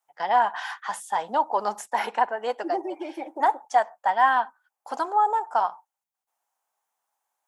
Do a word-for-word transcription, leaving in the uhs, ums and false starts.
だからはっさいのこの伝え方でとかってなっちゃったら子供はなんか